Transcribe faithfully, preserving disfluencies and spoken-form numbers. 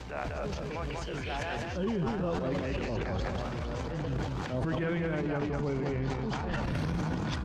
Forgetting that you have to play the game.